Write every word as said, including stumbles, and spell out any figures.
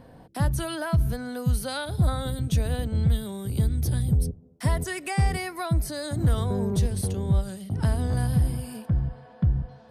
Had to love and lose a hundred million times. Had to get it wrong to know just what I like.